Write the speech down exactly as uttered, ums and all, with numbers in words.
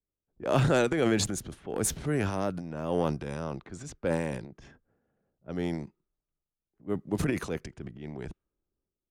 Yeah, I think I mentioned this before. It's pretty hard to nail one down because this band, I mean, we're we're pretty eclectic to begin with.